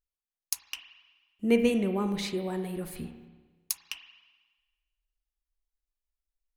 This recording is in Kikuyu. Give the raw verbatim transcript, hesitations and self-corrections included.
Nĩ thĩinĩ wa mũciĩ wa Nairobi.